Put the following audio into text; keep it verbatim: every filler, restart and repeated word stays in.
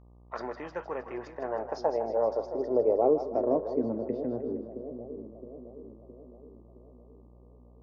Els motius decoratius tenen antecedents en els estils medievals, barrocs i en la mateixa naturalesa.